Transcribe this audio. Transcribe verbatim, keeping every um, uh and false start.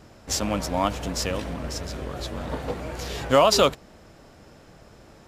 Someone's launched and sailed one that says it works well. There are also